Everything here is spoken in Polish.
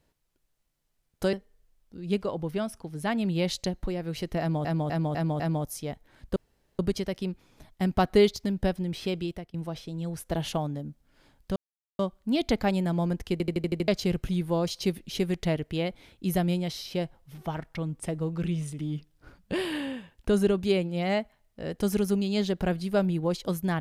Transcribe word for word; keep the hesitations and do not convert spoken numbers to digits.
to jego obowiązków, zanim jeszcze pojawią się te emo, emo, emo, emo, emocje. To, to bycie takim empatycznym, pewnym siebie i takim właśnie nieustraszonym. To, to nie czekanie na moment, kiedy cierpliwość się, się wyczerpie i zamieniasz się w warczącego grizzly. To zrobienie, to zrozumienie, że prawdziwa miłość oznacza